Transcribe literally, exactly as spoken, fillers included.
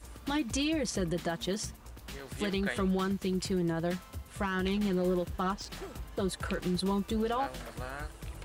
My dear, said the Duchess, flitting from one thing to another, frowning and a little fussed. Those curtains won't do at all.